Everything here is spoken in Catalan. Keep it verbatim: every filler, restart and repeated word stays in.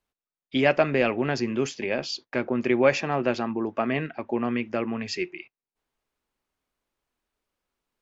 Hi ha també algunes indústries que contribueixen al desenvolupament econòmic del municipi.